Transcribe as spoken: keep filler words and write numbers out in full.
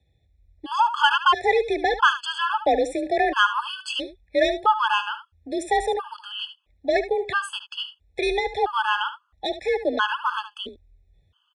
ମୋ ଘର ପାଖରେ ଥିବା ପାଞ୍ଚ ଜଣ ପଡ଼ୋଶୀଙ୍କର ନାମ ହେଉଛି ରଙ୍କ ବରାଳ, ଦୁଶାସନ ମୁଦୁଲି, ବୈକୁଣ୍ଠ ସେଠୀ, ତ୍ରିନାଥ ବରାଳ, ଅକ୍ଷୟ କୁମାର ମହାନ୍ତି।